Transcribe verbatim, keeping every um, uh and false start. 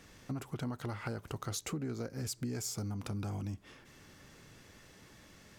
Anatukuletea makala haya kutoka studio za S B S na mtandaoni.